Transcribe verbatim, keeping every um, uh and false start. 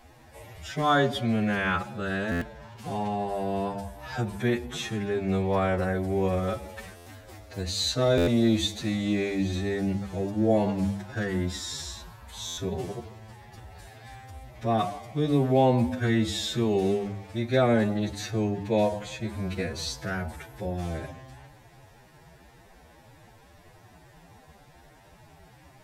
tradesmen out there are habitual in the way they work. They're so used to using a one-piece saw. But with a one-piece saw, you go in your toolbox, you can get stabbed by it.